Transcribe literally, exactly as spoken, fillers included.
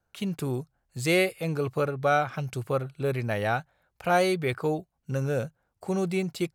खिन्थु जे एंगोलफोर बा हान्थुफोर लोरिनाया फ्राय बेखौ नोङो खुनुदिन थिक